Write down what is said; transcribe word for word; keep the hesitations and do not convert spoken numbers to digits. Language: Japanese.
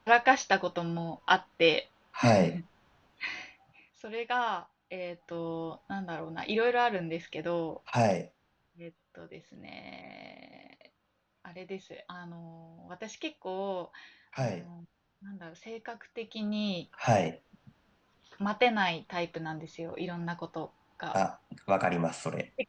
らかしたこともあって、はい。それが、えっと、なんだろうな、いろいろあるんですけど、はい。えっとですね、あれです。あの、私結構、はい。あの、なんだろう、性格的にはい。待てないタイプなんですよ。いろんなことが。あ、わかります、それ。